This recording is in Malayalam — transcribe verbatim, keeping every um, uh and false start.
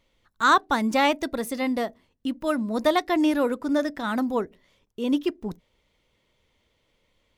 ആ പഞ്ചായത്ത് പ്രസിഡന്റ് ഇപ്പോൾ മുതലക്കണ്ണീർ ഒഴുക്കുന്നത് കാണുമ്പോൾ എനിക്ക് പു